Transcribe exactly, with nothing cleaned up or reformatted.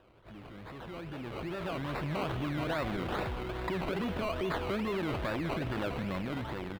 El Consejo de los Ciudadanos Más Vulnerables. Costa Rica es uno de los países de Latinoamérica